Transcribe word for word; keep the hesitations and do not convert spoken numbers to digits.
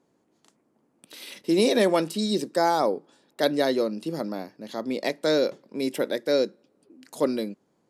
ทีนี้ในวันที่ยี่สิบเก้ากันยายนที่ผ่านมานะครับมีแอคเตอร์มีเทรดแอคเตอร์คนหนึ่ง